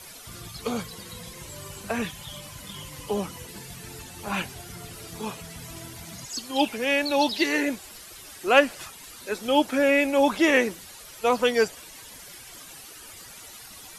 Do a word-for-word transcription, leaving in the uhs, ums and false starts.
Uh, uh, oh, uh, oh. No pain, no gain. Life is no pain, no gain. Nothing is